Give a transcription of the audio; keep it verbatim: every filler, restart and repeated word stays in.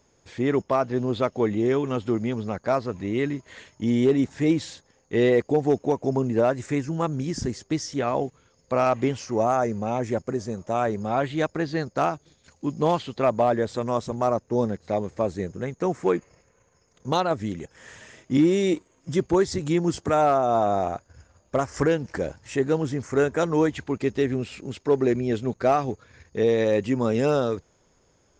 Feira, o padre nos acolheu, nós dormimos na casa dele e ele fez, é, convocou a comunidade, fez uma missa especial para abençoar a imagem, apresentar a imagem e apresentar o nosso trabalho, essa nossa maratona que estava fazendo, né? Então foi maravilha. E depois seguimos para para Franca. Chegamos em Franca à noite porque teve uns, uns probleminhas no carro, é, de manhã.